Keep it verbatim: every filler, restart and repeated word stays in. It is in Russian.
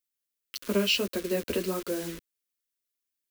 Хорошо, тогда я предлагаю.